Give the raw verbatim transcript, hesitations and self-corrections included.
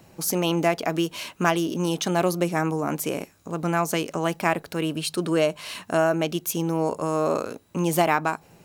Musíme im dať, aby mali niečo na rozbeh ambulancie, lebo naozaj lekár, ktorý vyštuduje medicínu, nezarába.